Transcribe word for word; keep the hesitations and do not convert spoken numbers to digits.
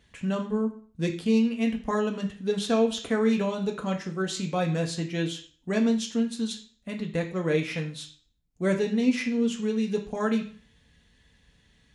number, the king and parliament themselves carried on the controversy by messages, remonstrances, and declarations. Where the nation was really the party